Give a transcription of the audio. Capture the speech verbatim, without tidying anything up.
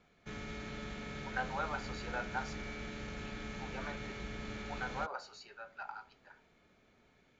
Una nueva sociedad nace y, obviamente, una nueva sociedad la habita.